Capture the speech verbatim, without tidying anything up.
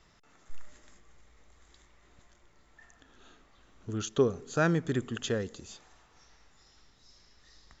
вы что сами переключаетесь